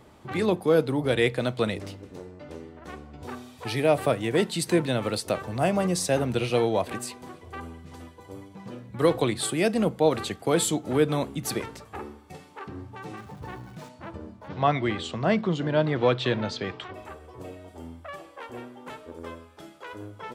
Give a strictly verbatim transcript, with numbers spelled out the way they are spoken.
bilo koja druga reka na planeti. Žirafa je već istrebljena vrsta u najmanje sedam država u Africi. Brokoli su jedino povrće koje su ujedno i cvet. Mangoji su najkonzumiranije voće na svetu.